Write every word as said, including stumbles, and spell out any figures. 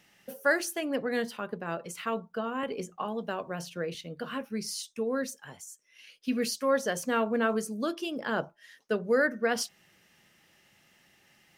The first thing that we're going to talk about is how God is all about restoration. God restores us. He restores us. Now, when I was looking up the word restoration,